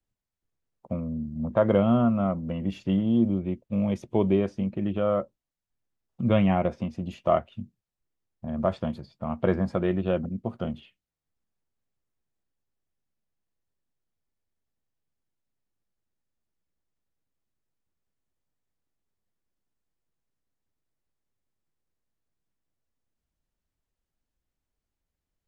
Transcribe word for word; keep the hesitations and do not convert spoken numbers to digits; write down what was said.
com muita grana, bem vestidos e com esse poder assim que eles já ganharam assim esse destaque é, bastante. Assim. Então a presença dele já é bem importante.